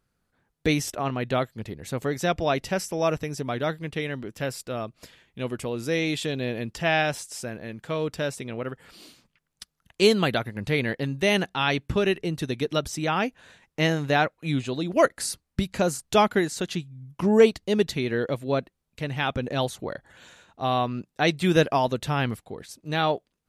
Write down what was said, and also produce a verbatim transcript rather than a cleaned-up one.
based on my Docker container. So, for example, I test a lot of things in my Docker container, test uh, you know, virtualization and, and tests and, and code testing and whatever in my Docker container, and then I put it into the GitLab C I, and that usually works because Docker is such a great imitator of what can happen elsewhere. Um, I do that all the time, of course. Now,